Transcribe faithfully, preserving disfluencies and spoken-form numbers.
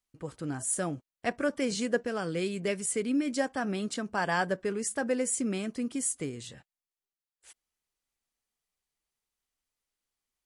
importunação, é protegida pela lei e deve ser imediatamente amparada pelo estabelecimento em que esteja.